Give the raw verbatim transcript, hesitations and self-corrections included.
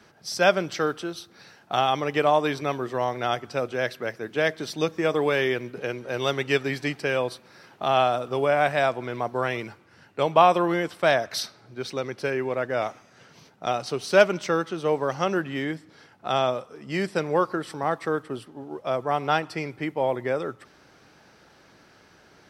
seven churches. Uh, I'm going to get all these numbers wrong now. I can tell Jack's back there. Jack, just look the other way and, and, and let me give these details uh, the way I have them in my brain. Don't bother me with facts. Just let me tell you what I got. Uh, so seven churches, over one hundred youth. Uh, youth and workers from our church was uh, around nineteen people altogether.